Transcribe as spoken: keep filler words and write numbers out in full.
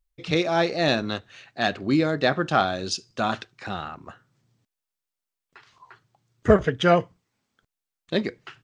K I N, at we are dapperties dot com. Perfect, Joe. Thank you.